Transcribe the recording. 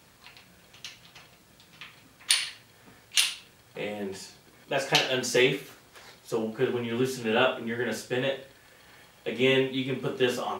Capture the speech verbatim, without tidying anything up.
And that's kind of unsafe. So, because when you loosen it up and you're going to spin it, again, you can put this on